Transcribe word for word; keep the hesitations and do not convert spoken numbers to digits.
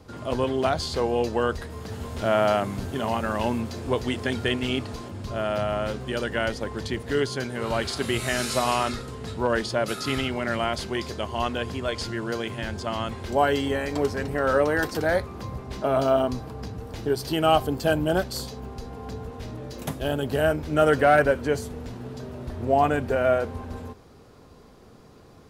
A little less, so we'll work, um, you know, on our own, what we think they need. Uh, the other guys like Retief Goosen, who likes to be hands-on. Rory Sabatini, winner last week at the Honda, he likes to be really hands-on. Wai Yang was in here earlier today. Um, he was teeing off in ten minutes. And again, another guy that just wanted uh,